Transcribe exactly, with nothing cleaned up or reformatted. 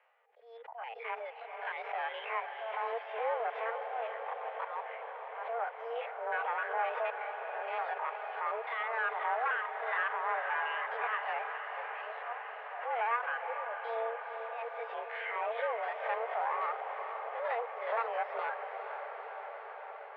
衣柜开始出来的一开始东西，因为我家会很多，就有衣服啊，然后一些没有的床床单啊，什么袜子啊，然后一大堆。为了要把录音这件事情排入我的生活啊，不能指望有什么